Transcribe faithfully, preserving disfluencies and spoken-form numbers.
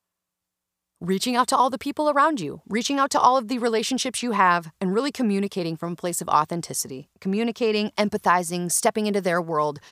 Reaching out to all the people around you, reaching out to all of the relationships you have, and really communicating from a place of authenticity. Communicating, empathizing, stepping into their world,